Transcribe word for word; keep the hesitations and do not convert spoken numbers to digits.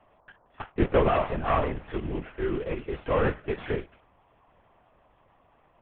This allows an audience to move through a historic district